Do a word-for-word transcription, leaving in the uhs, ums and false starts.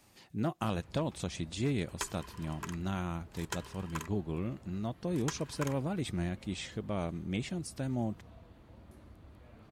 No ale to, co się dzieje ostatnio na tej platformie Google, no to już obserwowaliśmy jakiś chyba miesiąc temu,